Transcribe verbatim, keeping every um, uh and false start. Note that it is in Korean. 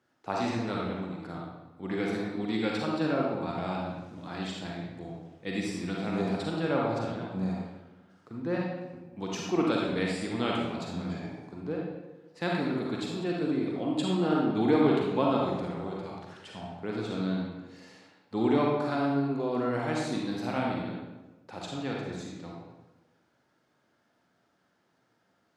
다시 생각을 해보니까 우리가 우리가 천재라고 말한 뭐 아인슈타인, 뭐 에디슨 이런 사람들 네. 다 천재라고 하잖아요. 네. 근데 뭐 축구로 따지면 메시, 호날두 마찬가지고. 네. 근데 생각해보니까 그 천재들이 엄청난 노력을 동반하고 있더라고요. 다. 그렇죠. 그래서 저는 노력한 거를 할 수 있는 사람이면 다 천재가 될 수 있다고.